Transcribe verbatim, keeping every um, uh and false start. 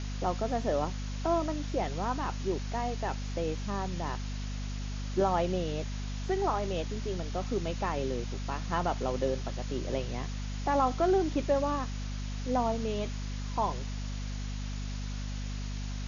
เราก็จะเสิร์ชว่าเออมันเขียนว่าแบบอยู่ใกล้กับสเตชันแบบร้อยเมตรซึ่งร้อยเมตรจริงๆมันก็คือไม่ไกลเลยถูกปะถ้าแบบเราเดินปกติอะไรเงี้ยแต่เราก็ลืมคิดไปว่าร้อยเมตรของ